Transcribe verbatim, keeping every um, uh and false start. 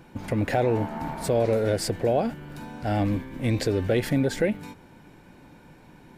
From cattle side uh, supplier um, into the beef industry.